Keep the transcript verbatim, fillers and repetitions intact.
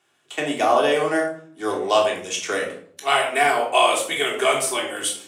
Kenny Golladay owner, you're loving this trade. All right, now, uh, speaking of gunslingers,